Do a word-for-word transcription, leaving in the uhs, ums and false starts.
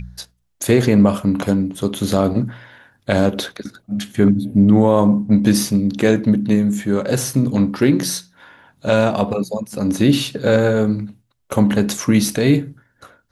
Ferien machen können, sozusagen. Er hat gesagt, wir müssen nur ein bisschen Geld mitnehmen für Essen und Drinks, äh, aber sonst an sich ähm, komplett Free Stay.